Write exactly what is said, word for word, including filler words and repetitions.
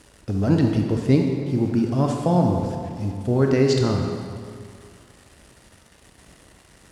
The London people think he will be off Falmouth in four days' time.